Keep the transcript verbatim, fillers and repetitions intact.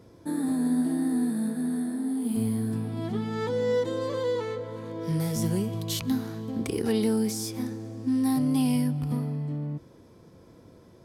Незвично дивлюся на небо.